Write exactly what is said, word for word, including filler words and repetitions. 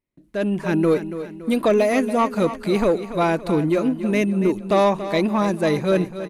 Tân Hà Nội, nhưng có lẽ do hợp khí hậu và thổ nhưỡng nên nụ to, cánh hoa dày hơn.